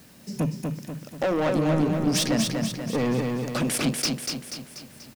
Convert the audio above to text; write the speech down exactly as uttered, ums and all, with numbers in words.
over i en Rusland-konflikt.